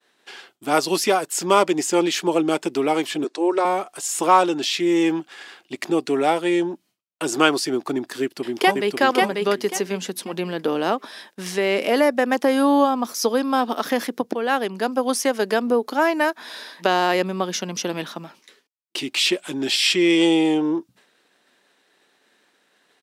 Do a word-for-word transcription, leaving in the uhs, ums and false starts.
ואז רוסיה עצמה, בניסיון לשמור על מעט הדולרים שנותרו לה, אסרה על אנשים לקנות דולרים, אז מה הם עושים? הם קונים קריפטו במקום? כן, בעיקר במטבעות יציבים שצמודים לדולר, ואלה באמת היו המחזורים הכי הכי פופולריים, גם ברוסיה וגם באוקראינה, בימים הראשונים של המלחמה. כי כשאנשים